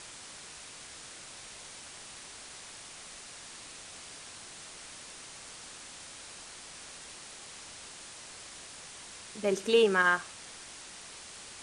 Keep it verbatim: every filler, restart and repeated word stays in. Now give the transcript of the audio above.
Del clima.